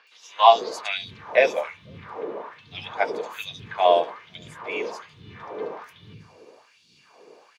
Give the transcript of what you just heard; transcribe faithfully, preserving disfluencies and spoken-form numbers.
Last time ever, I would have to fill up the car with diesel.